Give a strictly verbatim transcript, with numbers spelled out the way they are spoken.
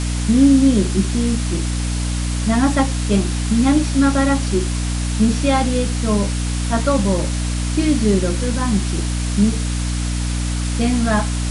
ににいちいち、長崎県南島原市西有江町里坊きゅうじゅうろくばんちに、電話